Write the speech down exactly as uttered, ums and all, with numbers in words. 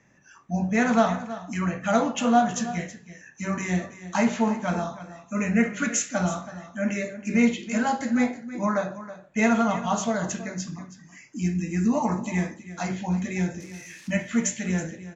உன் பேரை தான் என்னுடைய கடவுச்சொல்லா வச்சிருக்கேன். என்னுடைய ஐபோனுக்கெல்லாம், என்னுடைய நெட்ஃபிளிக்ஸ்க்கெல்லாம், என்னுடைய இமேஜ் எல்லாத்துக்குமே உங்களோட பேரை தான் நான் பாஸ்வேர்டை வச்சிருக்கேன்னு சொன்னாங்க. இந்த எதுவும் அவங்களுக்கு தெரியாது. ஐபோன் தெரியாது, நெட்ஃபிளிக்ஸ் தெரியாது,